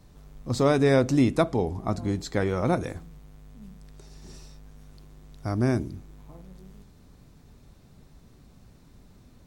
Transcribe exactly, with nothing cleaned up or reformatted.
Och så är det att lita på att Gud ska göra det. Amen.